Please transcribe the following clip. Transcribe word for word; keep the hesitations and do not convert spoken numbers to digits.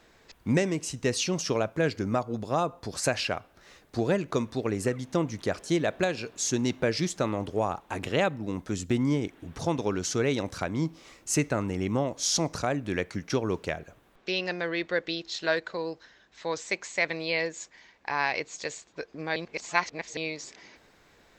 Même excitation sur la plage de Maroubra pour Sacha. Pour elle, comme pour les habitants du quartier, la plage, ce n'est pas juste un endroit agréable où on peut se baigner ou prendre le soleil entre amis, c'est un élément central de la culture locale. Being a Maroubra beach local for six, seven years, uh, it's just the most news.